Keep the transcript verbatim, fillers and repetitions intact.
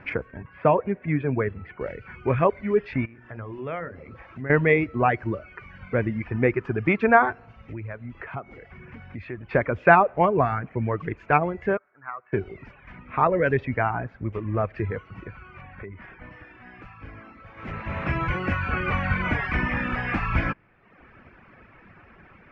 tripping. Salt Infusion Waving Spray will help you achieve an alluring mermaid-like look. Whether you can make it to the beach or not, we have you covered. Be sure to check us out online for more great styling tips and how-tos. Holler at us, you guys. We would love to hear from you. Peace.